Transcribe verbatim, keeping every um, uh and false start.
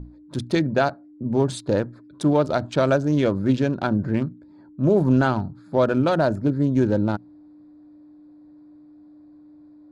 to take that bold step towards actualizing your vision and dream. Move now, for the Lord has given you the land.